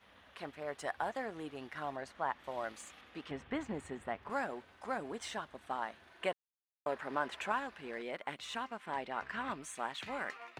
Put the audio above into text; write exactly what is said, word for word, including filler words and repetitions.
compared to other leading commerce platforms. Because businesses that grow, grow with Shopify. Get a one dollar per month trial period at shopify dot com slash work.